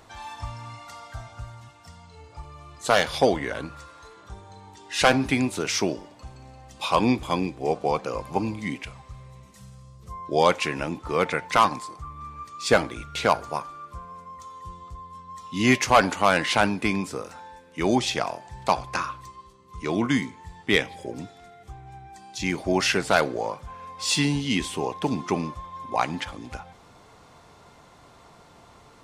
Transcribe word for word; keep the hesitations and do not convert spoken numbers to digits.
在后园，山丁子树蓬蓬勃勃地蓊郁着，我只能隔着帐子向里眺望。一串串山丁子由小到大，由绿变红，几乎是在我心意所动中完成的。